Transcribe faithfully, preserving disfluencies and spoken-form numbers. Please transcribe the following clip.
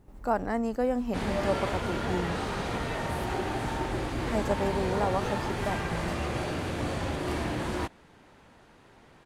ก่อนหน้านี้ก็ยังเห็นเป็นตัวปกติดีใครจะไปรู้ล่ะว่าเขาคิดแบบนี้